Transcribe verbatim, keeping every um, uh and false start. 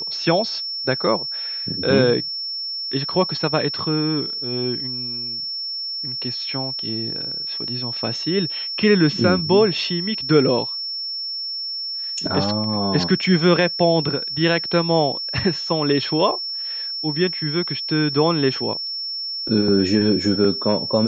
sciences, d'accord? Mhm. Euh, et je crois que ça va être euh, une, une question qui est euh, soi-disant facile. Quel est le Mhm. symbole chimique de l'or? Est-ce, est-ce que Ah, tu veux répondre directement sans les choix ou bien tu veux que je te donne les choix? euh, je, je veux quand, quand